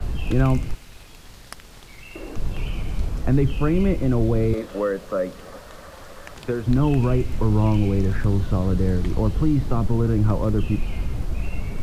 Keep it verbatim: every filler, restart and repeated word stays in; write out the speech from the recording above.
You know? And they frame it in a way where it's like, there's no right or wrong way to show solidarity. Or please stop belittling how other people...